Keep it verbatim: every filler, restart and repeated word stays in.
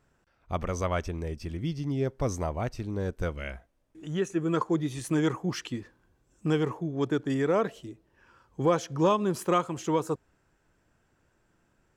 Образовательное телевидение, познавательное ТВ. Если вы находитесь на верхушке, наверху вот этой иерархии, ваш главным страхом, что вас от...